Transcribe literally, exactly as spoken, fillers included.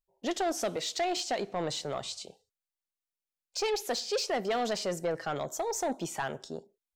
życząc sobie szczęścia i pomyślności. Czymś, co ściśle wiąże się z Wielkanocą, są pisanki.